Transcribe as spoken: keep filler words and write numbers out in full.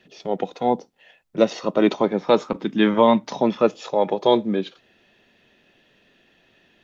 qui sont importantes. Là, ce sera pas les trois quatre phrases, ce sera peut-être les vingt trente phrases qui seront importantes, mais je